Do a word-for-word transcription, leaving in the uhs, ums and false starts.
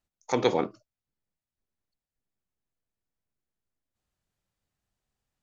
Kommt drauf an.